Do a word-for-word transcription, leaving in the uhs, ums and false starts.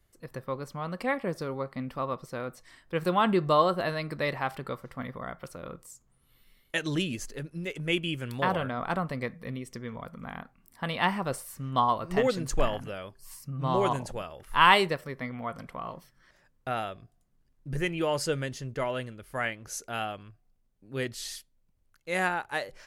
If they focus more on the characters, it would work in twelve episodes. But if they want to do both, I think they'd have to go for twenty-four episodes. At least. Maybe even more. I don't know. I don't think it, it needs to be more than that. Honey, I have a small attention More than twelve, span. though. Small. More than twelve. I definitely think more than twelve. Um, but then you also mentioned Darling in the Franxx, um, which, yeah, I